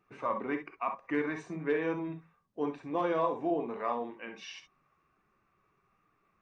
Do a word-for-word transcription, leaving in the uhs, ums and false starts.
Fabrik abgerissen werden und neuer Wohnraum entsteht.